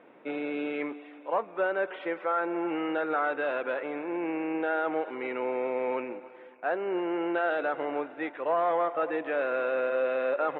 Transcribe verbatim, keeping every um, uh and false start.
ربنا اكشف عنا العذاب إنا مؤمنون أنى لهم الذكرى وقد جاءهم